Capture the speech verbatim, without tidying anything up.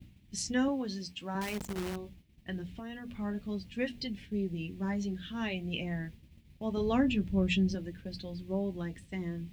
The snow was as dry as meal, and the finer particles drifted freely, rising high in the air, while the larger portions of the crystals rolled like sand.